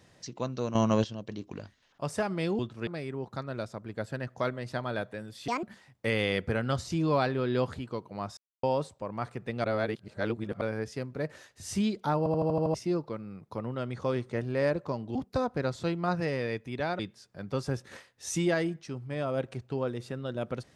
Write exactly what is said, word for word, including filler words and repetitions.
¿Hace cuánto no, no ves una película? O sea, me gusta ir buscando en las aplicaciones cuál me llama la atención, eh, pero no sigo algo lógico como hacer vos, por más que tenga que ver y le desde siempre. Sí hago sigo con, con uno de mis hobbies que es leer con gusto, pero soy más de, de tirar. Entonces, sí ahí chusmeo a ver qué estuvo leyendo la persona.